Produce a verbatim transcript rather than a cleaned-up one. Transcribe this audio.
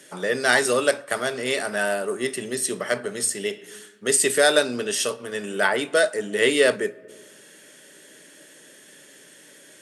لان عايز اقول لك كمان ايه، انا رؤيتي لميسي وبحب ميسي ليه. ميسي فعلا من الش... من اللعيبه اللي هي بت...